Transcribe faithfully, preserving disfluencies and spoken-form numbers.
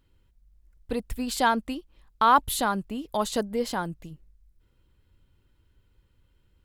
ਪ੍ਰਿਥਵੀ ਸ਼ਾਂਤੀ ਆਪ ਸ਼ਾਂਤੀ ਔਸ਼ਧਯ ਸ਼ਾਂਤੀ।